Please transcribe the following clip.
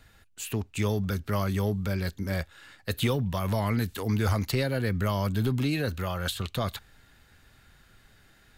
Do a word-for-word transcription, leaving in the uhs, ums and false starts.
stort jobb, ett bra jobb eller ett, ett jobb bara vanligt. Om du hanterar det bra, då blir det ett bra resultat.